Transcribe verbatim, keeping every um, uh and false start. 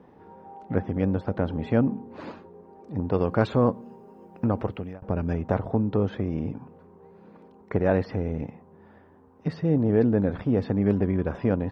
recibiendo esta transmisión. En todo caso, una oportunidad para meditar juntos y crear ese, ese nivel de energía, ese nivel de vibraciones